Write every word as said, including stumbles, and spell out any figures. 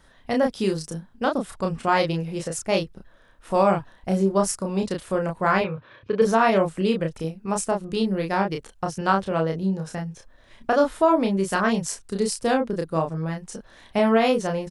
and accused not of contriving his escape, for, as he was committed for no crime, the desire of liberty must have been regarded as natural and innocent, but of forming designs to disturb the government and raise an